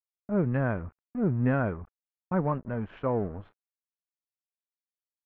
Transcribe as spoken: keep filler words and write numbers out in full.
Oh no, oh no, I want no souls.